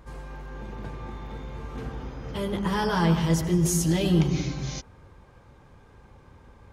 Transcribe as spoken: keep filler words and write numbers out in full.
An ally has been slain.